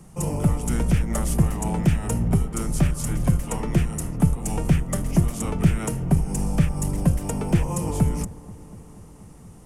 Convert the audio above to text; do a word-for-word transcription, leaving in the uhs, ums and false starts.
Каждый день на своей волне, ДДЦ сидит во мне. Как его выгнать, что за бред?